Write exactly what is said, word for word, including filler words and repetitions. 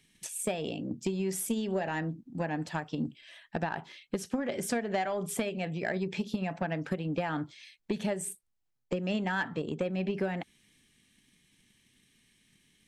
saying. Do you see what I'm what I'm talking about? It's sort of, sort of that old saying of, are you picking up what I'm putting down? Because they may not be. They may be going,